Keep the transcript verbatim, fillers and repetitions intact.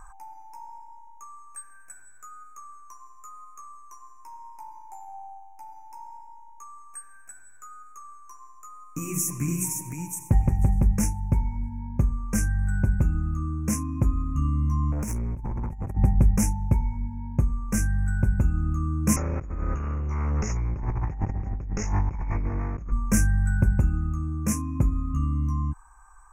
Beats, beats, beats.